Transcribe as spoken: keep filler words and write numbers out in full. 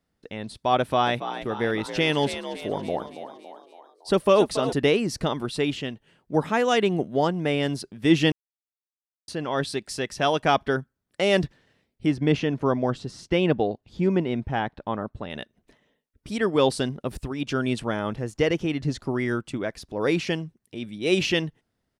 and Spotify to our various channels for more. So folks, on today's conversation, we're highlighting one man's vision, an R sixty-six helicopter, and his mission for a more sustainable human impact on our planet. Peter Wilson of Three Journeys Round has dedicated his career to exploration, aviation,